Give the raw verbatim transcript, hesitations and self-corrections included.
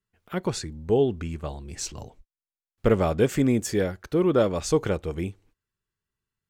ako si bol býval myslel. Prvá definícia, ktorú dáva Sokratovi,